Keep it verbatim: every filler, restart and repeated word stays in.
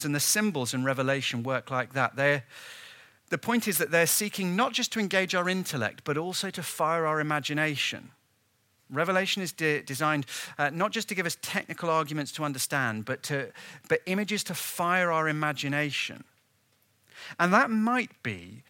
And the symbols in Revelation work like that. They're, the point is that they're seeking not just to engage our intellect, but also to fire our imagination. Revelation is de- designed uh, not just to give us technical arguments to understand, but, to, but images to fire our imagination. And that might be